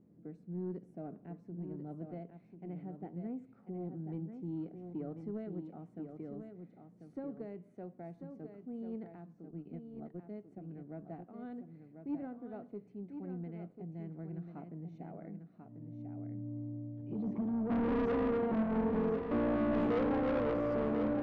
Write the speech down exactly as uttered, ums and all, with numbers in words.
super smooth, so I'm absolutely in love with it. And it has that nice, cool, minty feel to it, which also feels so good, so fresh, and so clean. Absolutely in love with it. So I'm going to rub that on, leave it on for about fifteen to twenty minutes, and then we're going to hop in the shower. You're just going to